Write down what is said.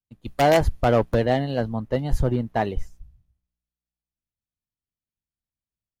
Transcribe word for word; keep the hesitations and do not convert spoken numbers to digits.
Equipadas para operar en las montañas orientales.